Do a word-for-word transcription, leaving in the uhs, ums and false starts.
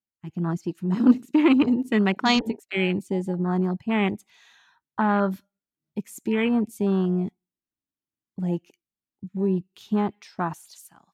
I can only speak from my own experience and my clients' experiences of millennial parents, of experiencing like we can't trust self.